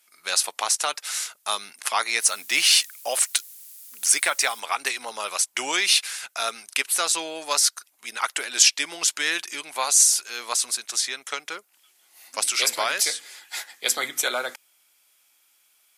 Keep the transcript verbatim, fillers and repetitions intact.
wer es verpasst hat. Ähm, Frage jetzt an dich. Oft sickert ja am Rande immer mal was durch. Ähm, gibt es da so was wie ein aktuelles Stimmungsbild, irgendwas, äh, was uns interessieren könnte? Was du schon erstmal weißt? Ja, erstmal gibt es ja leider